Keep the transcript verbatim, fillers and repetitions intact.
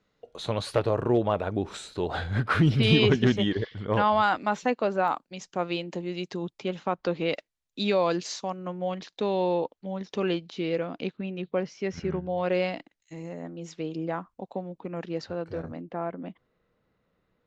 Sono stato a Roma ad agosto, quindi Sì, sì, voglio sì. dire, no? No, ma, ma sai cosa mi spaventa più di tutti? È il fatto che io ho il sonno molto, molto leggero e quindi qualsiasi Mm, rumore eh, mi sveglia o comunque non riesco ad ok. addormentarmi.